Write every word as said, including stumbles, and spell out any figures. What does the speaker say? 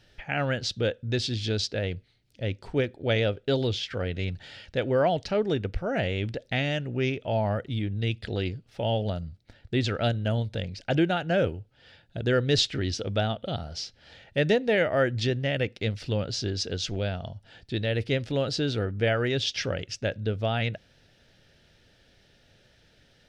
parents, but this is just a a quick way of illustrating that we're all totally depraved and we are uniquely fallen. These are unknown things. I do not know. Uh, there are mysteries about us. And then there are genetic influences as well. Genetic influences are various traits that divine